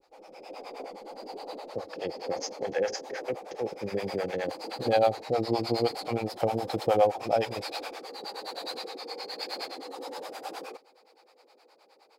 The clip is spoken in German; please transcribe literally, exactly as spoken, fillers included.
Okay, das ist der erste Kryptomillionär. Ja, also so wird zumindest vermutet, weil er auch 'n eigenes